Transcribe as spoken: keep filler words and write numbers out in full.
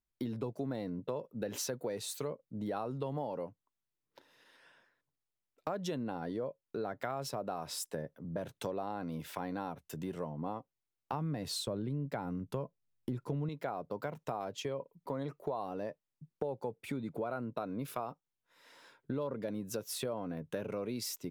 il documento del sequestro di Aldo Moro. A gennaio la casa d'aste Bertolani Fine Art di Roma ha messo all'incanto il comunicato cartaceo con il quale, poco più di quaranta anni fa, l'organizzazione terroristica